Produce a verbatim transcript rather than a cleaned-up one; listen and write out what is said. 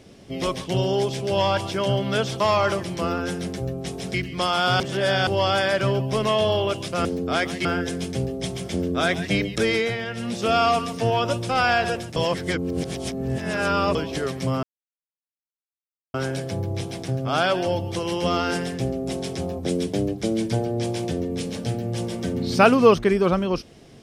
The close watch on this heart of mine. Keep my eyes wide open all the time. I keep, I keep the ends out for the tie that talks out as you're mine. I walk the line. Saludos, queridos amigos